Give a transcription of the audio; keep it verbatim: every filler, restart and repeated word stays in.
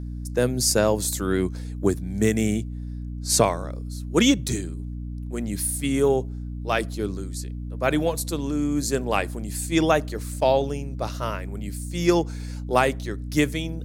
themselves through with many sorrows. What do you do when you feel like you're losing? Nobody wants to lose in life. When you feel like you're falling behind, when you feel like you're giving